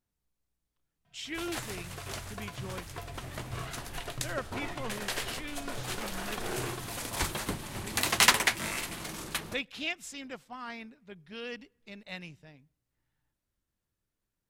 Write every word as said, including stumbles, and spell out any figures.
choosing to be joyful. There are people who choose to be miserable. They can't seem to find the good in anything.